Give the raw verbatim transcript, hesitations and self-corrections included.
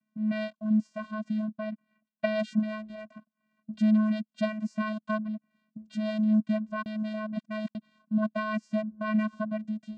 میں ان صحافیوں پر پیش لیا گیا تھا جنہوں نے چند سال قبل جے این یو کے واقعے میں اب ایک متعصبانہ خبر دی تھی۔